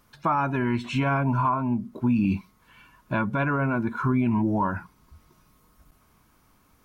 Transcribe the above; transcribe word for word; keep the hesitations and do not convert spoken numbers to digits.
father is Jang Hong-gui, a veteran of the Korean War.